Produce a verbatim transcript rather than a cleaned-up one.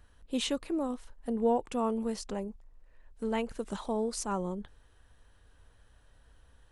He shook him off and walked on whistling, the length of the whole salon.